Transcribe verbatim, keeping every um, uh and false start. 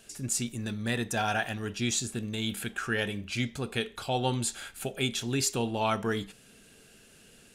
consistency in the metadata and reduces the need for creating duplicate columns for each list or library.